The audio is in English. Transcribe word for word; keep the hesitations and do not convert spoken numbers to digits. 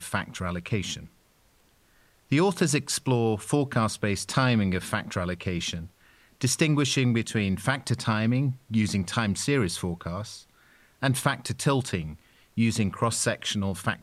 factor allocation. The authors explore forecast-based timing of factor allocation, distinguishing between factor timing, using time series forecasts, and factor tilting, using cross-sectional factor